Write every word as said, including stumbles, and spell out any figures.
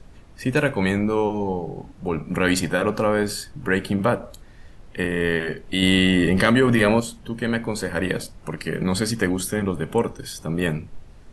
Sí te recomiendo vol- revisitar otra vez Breaking Bad. Eh, y en cambio, digamos, ¿tú qué me aconsejarías? Porque no sé si te gusten los deportes también.